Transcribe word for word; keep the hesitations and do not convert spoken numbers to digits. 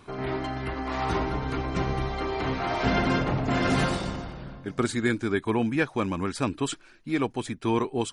El presidente de Colombia, Juan Manuel Santos, y el opositor Oscar